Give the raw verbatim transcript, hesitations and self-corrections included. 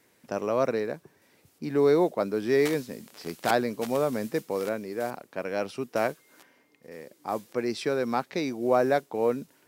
dar la barrera, y luego cuando lleguen, se, se instalen cómodamente, podrán ir a cargar su tag eh, a precio además que iguala con